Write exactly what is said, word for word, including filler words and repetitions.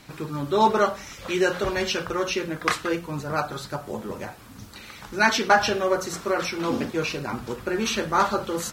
kulturno dobro i da to neće proći jer ne postoji konzervatorska podloga. Znači, bačen novac iz proračuna opet još jedan put. Previše bahatosti